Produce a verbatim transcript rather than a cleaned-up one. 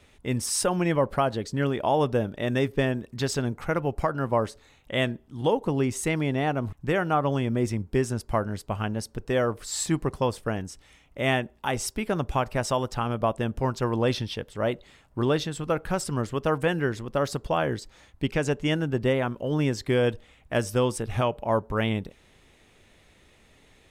in so many of our projects, nearly all of them. And they've been just an incredible partner of ours. And locally, Sammy and Adam, they are not only amazing business partners behind us, but they are super close friends. And I speak on the podcast all the time about the importance of relationships, right? Relationships with our customers, with our vendors, with our suppliers, because at the end of the day, I'm only as good as those that help our brand.